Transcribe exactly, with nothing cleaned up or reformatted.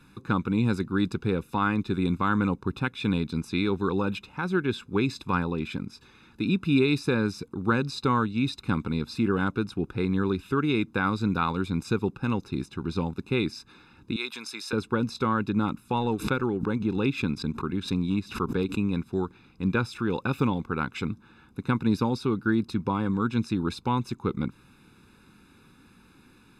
The company has agreed to pay a fine to the Environmental Protection Agency over alleged hazardous waste violations. The E P A says Red Star Yeast Company of Cedar Rapids will pay nearly thirty-eight thousand dollars in civil penalties to resolve the case. The agency says Red Star did not follow federal regulations in producing yeast for baking and for industrial ethanol production. The company's also agreed to buy emergency response equipment.